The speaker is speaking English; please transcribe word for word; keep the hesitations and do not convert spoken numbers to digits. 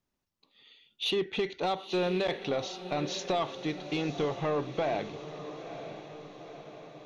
She picked up the necklace and stuffed it into her bag.